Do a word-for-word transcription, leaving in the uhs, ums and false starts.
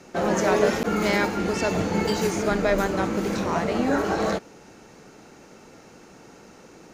बहुत ज़्यादा थी। मैं आपको सब डिशेस वन बाय वन आपको दिखा रही हूँ।